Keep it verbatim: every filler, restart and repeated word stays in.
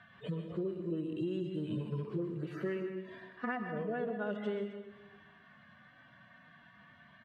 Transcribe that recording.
completely easy and completely free. I know right about this.